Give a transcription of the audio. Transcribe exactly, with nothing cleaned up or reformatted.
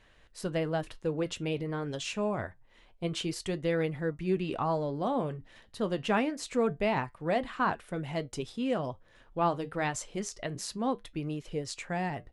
So they left the witch maiden on the shore, and she stood there in her beauty all alone, till the giant strode back red hot from head to heel, while the grass hissed and smoked beneath his tread.